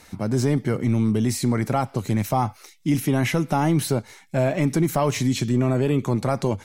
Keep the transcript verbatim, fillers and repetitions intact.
Ad esempio, in un bellissimo ritratto che ne fa il Financial Times, eh, Anthony Fauci dice di non avere incontrato